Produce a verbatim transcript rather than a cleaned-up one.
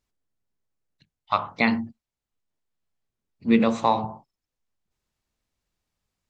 Hoặc nha, Vinaphone.